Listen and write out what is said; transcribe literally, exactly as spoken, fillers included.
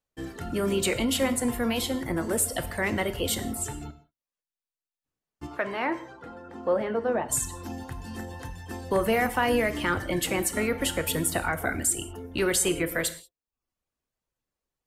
You'll need your insurance information and a list of current medications. From there, we'll handle the rest. We'll verify your account and transfer your prescriptions to our pharmacy. You'll receive your first